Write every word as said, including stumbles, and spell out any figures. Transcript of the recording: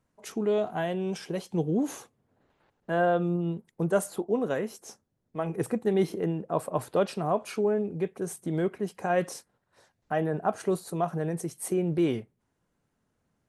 Schule einen schlechten Ruf, ähm, und das zu Unrecht. Man, es gibt nämlich in, auf, auf deutschen Hauptschulen gibt es die Möglichkeit, einen Abschluss zu machen, der nennt sich zehn b.